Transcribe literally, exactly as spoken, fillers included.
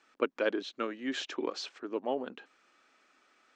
but that is no use to us for the moment.